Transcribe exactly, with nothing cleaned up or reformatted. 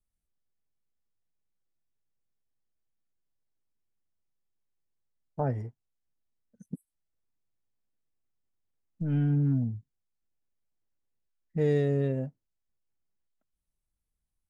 はい。うん。ええ、